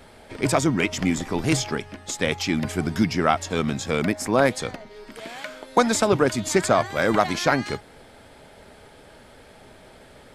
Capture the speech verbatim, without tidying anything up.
It has a rich musical history. Stay tuned for the Gujarat Herman's Hermits later. When the celebrated sitar player Ravi Shankar